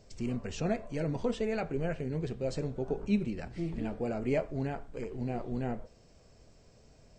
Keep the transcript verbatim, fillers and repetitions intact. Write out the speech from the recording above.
en persona, y a lo mejor sería la primera reunión que se puede hacer un poco híbrida, uh-huh. en la cual habría una, eh, una, una